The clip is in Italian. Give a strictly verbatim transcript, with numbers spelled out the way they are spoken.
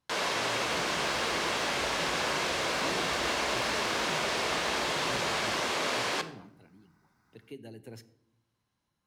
Un'altra lingua, perché dalle trascrizioni